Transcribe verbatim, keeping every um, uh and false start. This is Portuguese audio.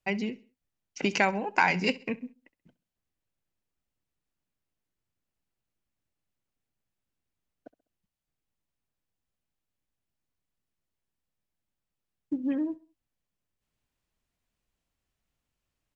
Pode, fica à vontade. Uhum.